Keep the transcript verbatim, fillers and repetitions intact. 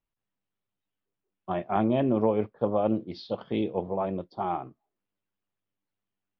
Mae angen rhoi'r cyfan i sychu o flaen y tân.